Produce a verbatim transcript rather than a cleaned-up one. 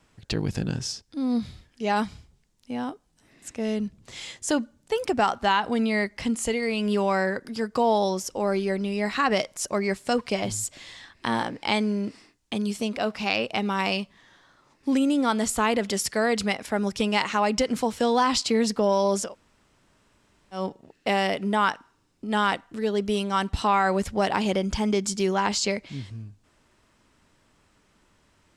character within us. Mm, yeah. Yeah. That's good. So think about that when you're considering your, your goals or your New Year habits or your focus. Um, and, and you think, okay, am I leaning on the side of discouragement from looking at how I didn't fulfill last year's goals, you know, uh, not, not really being on par with what I had intended to do last year. Mm-hmm.